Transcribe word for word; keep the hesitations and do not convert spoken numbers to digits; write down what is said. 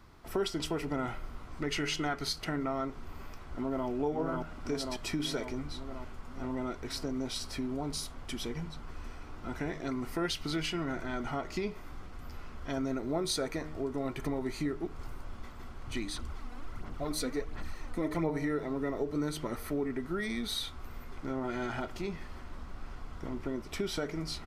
First things first, we're going to make sure snap is turned on. And we're going to lower gonna, this gonna, to two seconds. Gonna, and we're going to extend this to one, two seconds. Okay, and the first position, we're going to add hotkey. And then at one second, we're going to come over here. Oop, geez. One second. We're going to come over here and we're going to open this by forty degrees. Then we're going to add hotkey. Then we'll bring it to two seconds.